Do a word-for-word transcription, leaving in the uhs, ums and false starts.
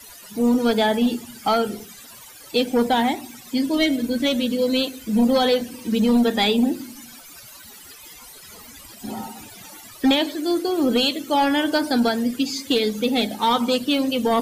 पूर्ण व जारी, और एक होता है जिसको मैं दूसरे वीडियो में जूडो वाले वीडियो में बताई हूँ। नेक्स्ट दोस्तों, रेड कॉर्नर का संबंध किस खेल से है? तो आप देखे होंगे